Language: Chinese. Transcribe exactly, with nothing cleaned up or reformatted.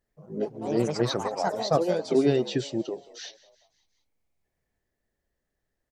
没没没什么，上海都愿意去苏州。